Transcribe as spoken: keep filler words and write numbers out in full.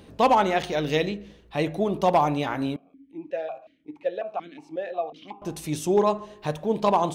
طبعا يا اخي الغالي هيكون طبعا يعني انت اتكلمت عن اسماء لو اتحطت في صورة هتكون طبعا